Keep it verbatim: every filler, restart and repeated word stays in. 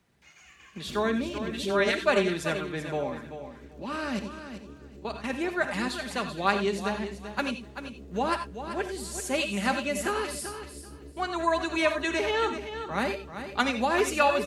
Destroy me. Destroy everybody who's ever been born. Why? Well, have you ever asked yourself, why is that? I mean, I mean, what, what does Satan have against us? What in the world did we ever do to him? Right? I mean, why is he always